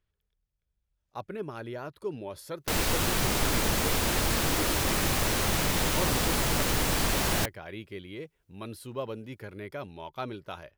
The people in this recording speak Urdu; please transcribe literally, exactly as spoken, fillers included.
اپنے مالیات کو مؤثر طریقے سے کاری کے لیے منصوبہ بندی کرنے کا موقع ملتا ہے۔